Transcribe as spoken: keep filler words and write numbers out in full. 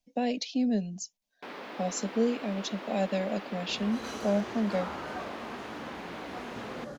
bite humans, possibly out of either aggression or hunger.